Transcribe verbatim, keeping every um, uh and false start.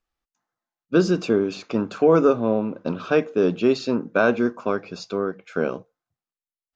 Visitors can tour the home and hike the adjacent Badger Clark Historic Trail.